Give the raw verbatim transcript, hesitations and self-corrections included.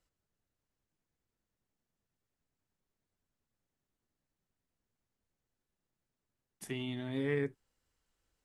Sí, no es.